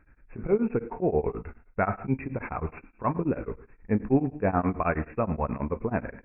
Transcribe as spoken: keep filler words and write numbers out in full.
Suppose a cord fastened to the house from below and pulled down by someone on the planet.